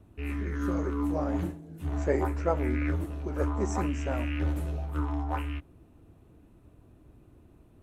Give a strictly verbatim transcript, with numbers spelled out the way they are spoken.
We saw it flying, say it travelled with a hissing sound.